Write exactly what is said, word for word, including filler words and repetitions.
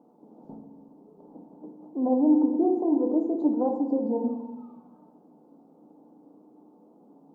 Новинки песен две тысячи двадцать один.